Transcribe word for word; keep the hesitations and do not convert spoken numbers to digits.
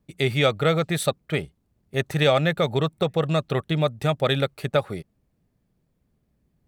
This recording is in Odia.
ଏହି ଅଗ୍ରଗତି ସତ୍ତ୍ୱେ ଏଥିରେ ଅନେକ ଗୁରୁତ୍ୱପୂର୍ଣ୍ଣ ତ୍ରୁଟି ମଧ୍ୟ ପରିଲକ୍ଷିତ ହୁଏ ।